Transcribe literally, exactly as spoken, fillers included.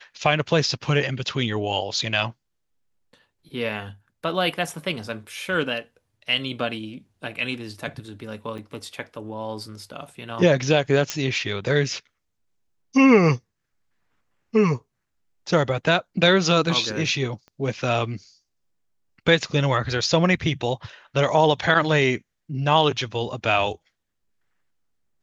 Find a place to put it in between your walls, you know? Yeah. But like that's the thing is I'm sure that anybody like any of these detectives would be like, well, let's check the walls and stuff, you know? Yeah, exactly. That's the issue. There's sorry about that. There's a there's All just good. issue with um basically nowhere because there's so many people that are all apparently knowledgeable about